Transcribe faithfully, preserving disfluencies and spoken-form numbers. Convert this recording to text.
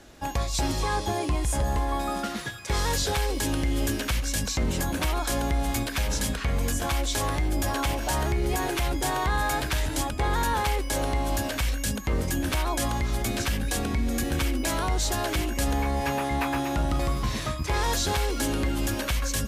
心跳的颜色，它声音像心酸过河，像海草缠绕般痒痒的。它的耳朵能不听到我用尽片语渺小一个。它声音像